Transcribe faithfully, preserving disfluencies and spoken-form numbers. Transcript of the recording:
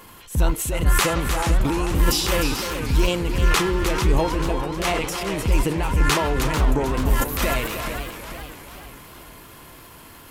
Sunset and sunrise, bleed in the shade. Again, it conclude as you holding up on addicts. Tuesdays are nothing more, and I'm rolling over fatty.